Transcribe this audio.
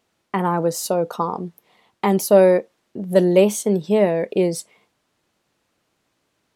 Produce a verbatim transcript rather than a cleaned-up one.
and I was so calm. And so the lesson here is